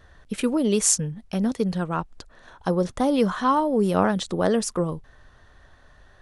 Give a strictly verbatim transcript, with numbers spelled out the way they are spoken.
If you will listen and not interrupt, I will tell you how we orange dwellers grow.